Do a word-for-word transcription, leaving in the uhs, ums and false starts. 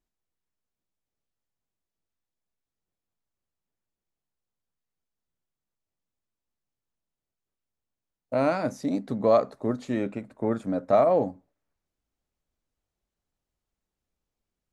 Ah, sim, tu, go tu curte, o que que tu curte? Metal?